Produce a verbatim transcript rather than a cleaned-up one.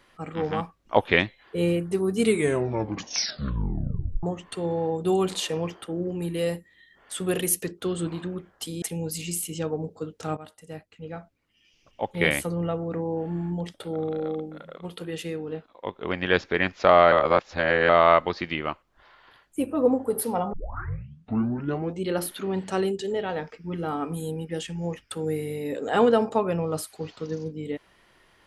a Mhm. Roma Ok. e devo dire che è una persona molto dolce, molto umile, super rispettoso di tutti, i musicisti sia comunque tutta la parte tecnica. Ok. È stato un lavoro molto, molto piacevole. Ok, quindi l'esperienza da sé era positiva. Sì, poi comunque insomma la come vogliamo dire, la strumentale in generale, anche quella mi, mi piace molto e è da un po' che non l'ascolto, devo dire.